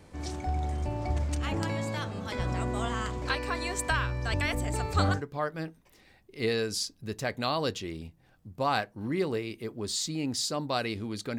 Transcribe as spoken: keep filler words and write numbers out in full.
Icon U Start 唔去就走寶啦 ！Icon U Start 大家一齊 support 啦。Department is the technology, but really it was seeing somebody who was going to